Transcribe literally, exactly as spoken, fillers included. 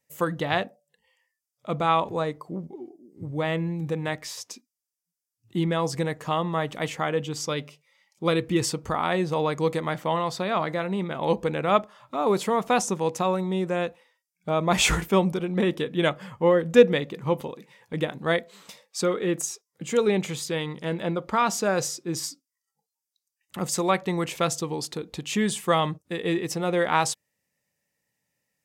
forget about like w- when the next email is going to come. I, I try to just like let it be a surprise. I'll like look at my phone. I'll say, oh, I got an email. Open it up. Oh, it's from a festival telling me that uh, my short film didn't make it, you know, or did make it, hopefully, again, right? So it's it's really interesting. And, and the process is of selecting which festivals to, to choose from. It, it's another aspect.